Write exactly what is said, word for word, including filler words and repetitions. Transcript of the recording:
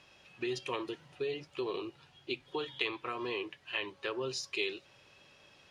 Based on the twelve-tone equal temperament and double scale.